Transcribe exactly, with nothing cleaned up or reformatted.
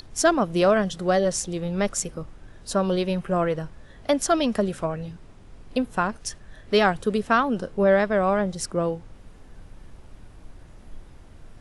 Some of the orange dwellers live in Mexico, some live in Florida, and some in California. In fact, they are to be found wherever oranges grow.